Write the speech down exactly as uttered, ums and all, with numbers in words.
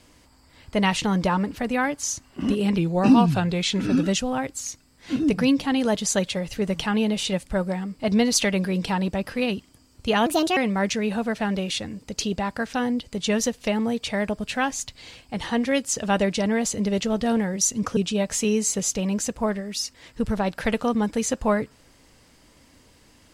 the National Endowment for the Arts, the Andy Warhol Foundation for the Visual Arts, the Greene County Legislature through the County Initiative Program, administered in Greene County by CREATE, the Alexander and Marjorie Hoover Foundation, the T. Backer Fund, the Joseph Family Charitable Trust, and hundreds of other generous individual donors, including G X C's sustaining supporters, who provide critical monthly support